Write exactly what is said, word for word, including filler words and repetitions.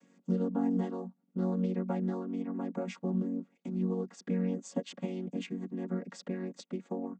Little by little, millimeter by millimeter, my brush will move, and you will experience such pain as you have never experienced before.